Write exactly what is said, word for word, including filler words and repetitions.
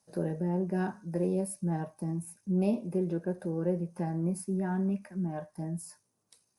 Belga Dries Mertens, né del giocatore di tennis Yannick Mertens.